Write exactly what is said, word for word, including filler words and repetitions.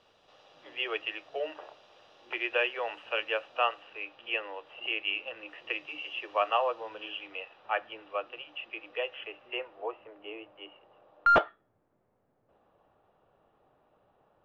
Viva Telecom. Передаем с радиостанции Kenwood серии эн икс три тысячи в аналоговом режиме один, два, три, четыре, пять, шесть, семь, восемь, девять, десять.